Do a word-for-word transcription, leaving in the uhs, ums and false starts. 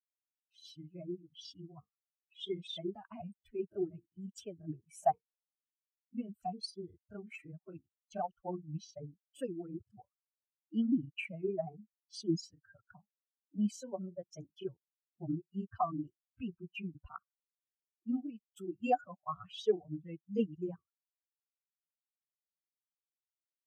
使人有希望，是神的爱推动了一切的美善。愿凡事都学会交托于神最稳妥，因你全然信实可靠。你是我们的拯救，我们依靠你，必不惧怕，因为主耶和华是我们的力量。